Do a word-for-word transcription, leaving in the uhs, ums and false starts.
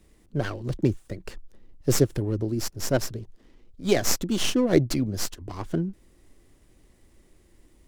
Now, let me think, as if there were the least necessity. Yes, to be sure I do, Mister Boffin.